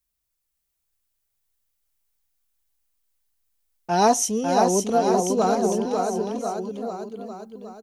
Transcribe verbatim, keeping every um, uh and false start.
Ah, sim, a outra, ah, outro lado, né? Do outro lado, do outro lado, do outro lado.